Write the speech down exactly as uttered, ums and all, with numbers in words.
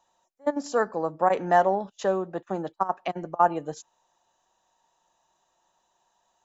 A thin circle of bright metal showed between the top and the body of the